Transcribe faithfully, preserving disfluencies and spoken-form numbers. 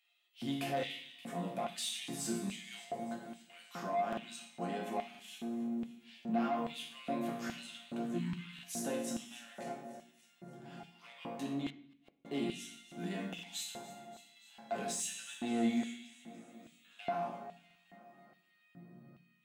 He came from the back streets of New York, crime is a way of life. Now he's running for president of the United States of America. Rodney Newman is the imposter at a cinema near you.